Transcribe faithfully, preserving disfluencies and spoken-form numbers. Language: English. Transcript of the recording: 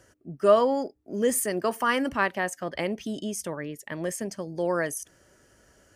go listen, go find the podcast called N P E Stories and listen to Laura's